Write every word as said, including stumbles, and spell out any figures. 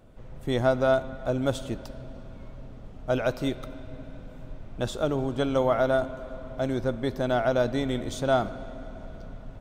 في هذا المسجد العتيق، نسأله جل وعلا أن يثبتنا على دين الإسلام